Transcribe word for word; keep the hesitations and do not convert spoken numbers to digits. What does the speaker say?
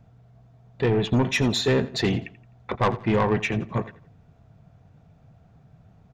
There is much uncertainty about the origin of